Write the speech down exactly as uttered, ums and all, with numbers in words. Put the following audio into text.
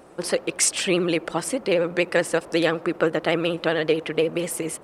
Also extremely positive because of the young people that I meet on a day-to-day basis.